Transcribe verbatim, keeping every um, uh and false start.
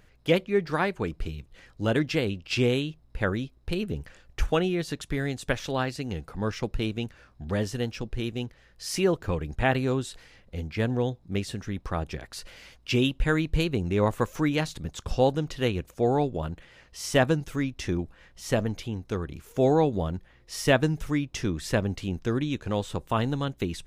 Get your driveway paved. Letter J, J. Perry Paving. twenty years experience specializing in commercial paving, residential paving, seal coating, patios, and general masonry projects. J. Perry Paving, they offer free estimates. Call them today at four oh one, seven three two, one seven three oh, four oh one, seven three two, one seven three oh. You can also find them on Facebook.